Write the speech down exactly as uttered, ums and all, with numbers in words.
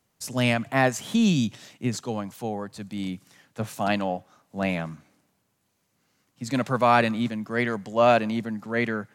lamb as he is going forward to be the final lamb. He's going to provide an even greater blood, an even greater